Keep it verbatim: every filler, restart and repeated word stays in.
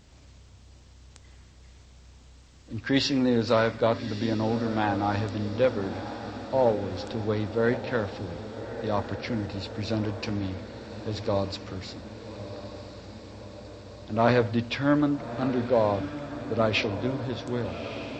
Increasingly, as I have gotten to be an older man, I have endeavored always to weigh very carefully the opportunities presented to me as God's person. And I have determined under God that I shall do His will